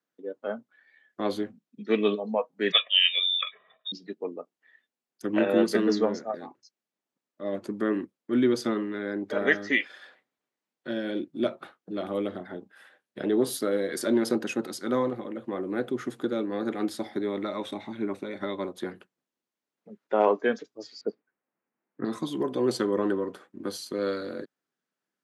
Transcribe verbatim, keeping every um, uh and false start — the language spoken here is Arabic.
فاهم؟ عظيم. دول اللي هم بيت دي كلها. طب ممكن آه مثلًا بالنسبة مثلًا آه طب قُل لي مثلًا أنت جرّبت فيه. آآ لأ، لأ هاقول لك على حاجة، يعني بُص اسألني مثلًا أنت شوية أسئلة وأنا هاقول لك معلومات وشوف كده المعلومات اللي عندي صح دي والّا لأ، وصحّح لي لو في أي حاجة غلط يعني. أنت قُلت لي أنت تخصص إيه؟ أنا تخصص برضه عملي سيبراني برضه، بس